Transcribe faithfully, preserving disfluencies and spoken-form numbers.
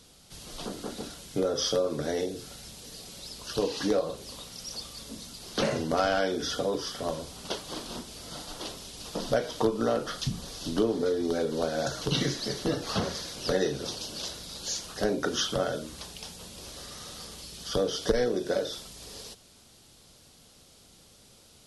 Your pain so pure, and Maya is so strong, but could not do very well Maya. Very good. Thank Krishna. So stay with us.